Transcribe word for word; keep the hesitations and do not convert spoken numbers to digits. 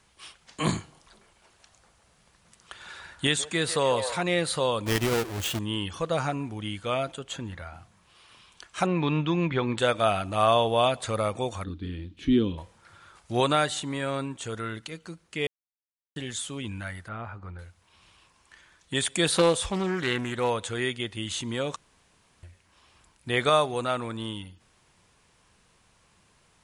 예수께서 산에서 내려오시니 허다한 무리가 쫓으니라. 한 문둥병자가 나와 절하고 가로되 주여 원하시면 저를 깨끗게 하실 수 있나이다 하거늘 예수께서 손을 내밀어 저에게 대시며 내가 원하노니